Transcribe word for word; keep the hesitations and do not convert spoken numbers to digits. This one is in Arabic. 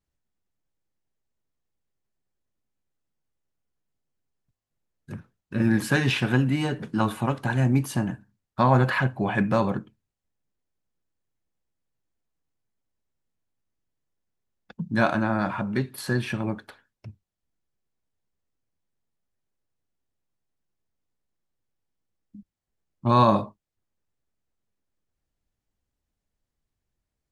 السيد الشغال ديت لو اتفرجت عليها مية سنة هقعد اضحك واحبها برضه. لا، انا حبيت السيد الشغال اكتر. اه.